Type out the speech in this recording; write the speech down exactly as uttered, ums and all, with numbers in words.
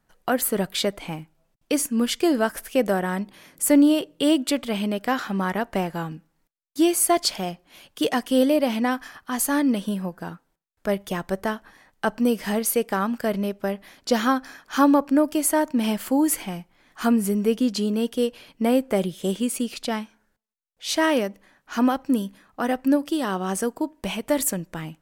اور سرکشت ہیں۔ اس مشکل وقت کے دوران سنیے ایک جٹ رہنے کا ہمارا پیغام۔ یہ سچ ہے کہ اکیلے رہنا آسان نہیں ہوگا، پر کیا پتہ اپنے گھر سے کام کرنے پر، جہاں ہم اپنوں کے ساتھ محفوظ ہیں، ہم زندگی جینے کے نئے طریقے ہی سیکھ جائیں۔ شاید ہم اپنی اور اپنوں کی آوازوں کو بہتر سن پائیں۔